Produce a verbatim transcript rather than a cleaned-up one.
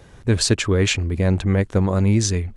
The situation began to make them uneasy.